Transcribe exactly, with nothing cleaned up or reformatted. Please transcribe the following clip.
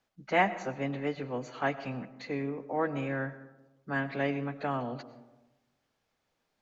Deaths of individuals hiking to or near Mount Lady Macdonald.